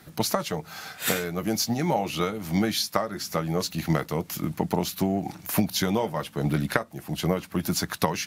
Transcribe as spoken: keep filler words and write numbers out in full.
postacią. No więc nie może w myśl starych stalinowskich metod po prostu funkcjonować, powiem delikatnie, funkcjonować w polityce ktoś,